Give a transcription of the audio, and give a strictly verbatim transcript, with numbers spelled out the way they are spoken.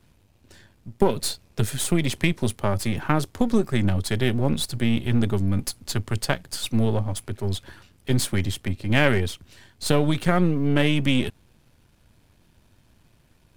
But the Swedish People's Party has publicly noted it wants to be in the government to protect smaller hospitals in Swedish-speaking areas. So we can maybe